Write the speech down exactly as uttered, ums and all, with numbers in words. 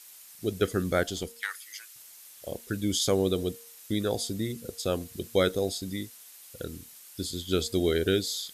with different batches of CareFusion. Uh, produce some of them with green L C D and some with white L C D, and this is just the way it is.